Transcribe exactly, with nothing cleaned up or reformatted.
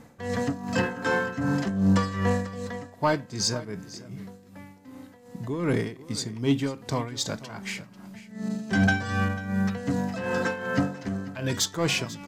Quite deservedly, Gorée is a major tourist attraction. An excursion